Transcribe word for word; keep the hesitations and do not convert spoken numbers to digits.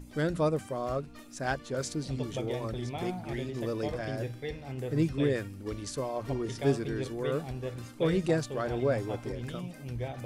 Grandfather Frog sat just as usual on his big green lily pad, and he grinned when he saw who his visitors were, or he guessed right away what they had come for.